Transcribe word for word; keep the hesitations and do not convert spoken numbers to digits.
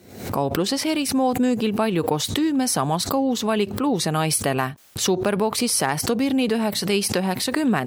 Kaupluses Herismood müügil palju kostüüme, samas ka uus valik bluuse naistele. Superboxis säästupirnid üheksateist üheksakümmend,